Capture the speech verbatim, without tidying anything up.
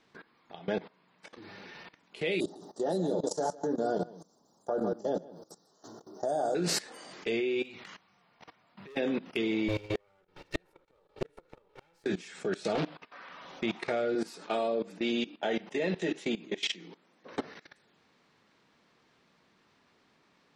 Amen. Okay, Daniel chapter nine, pardon me, ten, has a been a difficult passage for some because of the identity issue.